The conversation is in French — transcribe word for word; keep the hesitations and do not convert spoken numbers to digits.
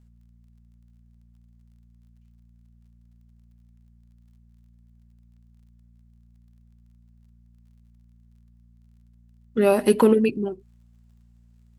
Euh, économiquement.